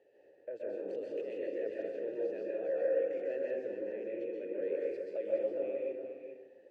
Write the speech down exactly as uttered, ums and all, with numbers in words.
As a ruthless king of the Empire, they extended the remaining human race a young